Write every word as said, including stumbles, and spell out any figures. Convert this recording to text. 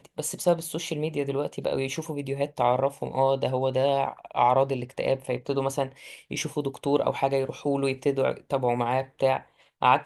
بس بسبب السوشيال ميديا دلوقتي بقوا يشوفوا فيديوهات تعرفهم اه ده هو ده اعراض الاكتئاب، فيبتدوا مثلا يشوفوا دكتور او حاجه يروحوا له يبتدوا يتابعوا معاه بتاع.